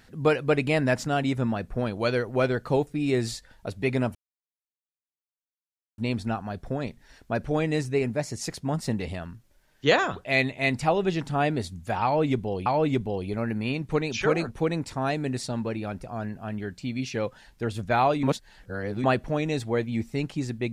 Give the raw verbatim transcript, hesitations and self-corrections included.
But but again, that's not even my point. Whether whether Kofi is a big enough name's not my point. My point is they invested six months into him. Yeah. And and television time is valuable, valuable, you know what I mean? Putting sure. putting putting time into somebody on on on your T V show, there's value. My point is, whether you think he's a big